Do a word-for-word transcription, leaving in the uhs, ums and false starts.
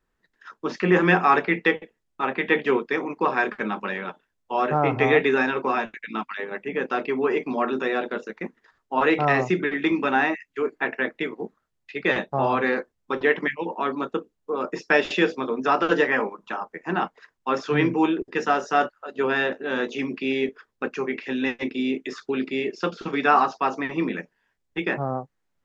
उसके लिए हमें आर्किटेक्ट आर्किटेक्ट जो होते हैं उनको हायर करना पड़ेगा, और हाँ हाँ इंटीरियर डिजाइनर को हायर करना पड़ेगा, ठीक है, ताकि वो एक मॉडल तैयार कर सके और एक हाँ ऐसी बिल्डिंग बनाए जो अट्रैक्टिव हो, ठीक है, हाँ और बजट में हो, और मतलब स्पेशियस, मतलब ज्यादा जगह हो जहाँ पे, है ना, और स्विमिंग हम्म पूल के साथ साथ जो है जिम की, बच्चों की खेलने की, स्कूल की सब सुविधा आसपास में ही मिले, ठीक है। हाँ